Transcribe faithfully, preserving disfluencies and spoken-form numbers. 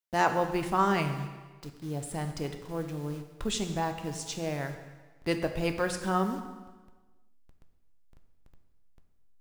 "That will be fine," Dickie assented cordially, pushing back his chair. "Did the papers come?"